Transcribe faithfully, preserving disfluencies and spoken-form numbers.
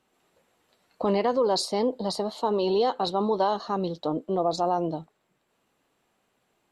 Quan era adolescent, la seva família es va mudar a Hamilton, Nova Zelanda.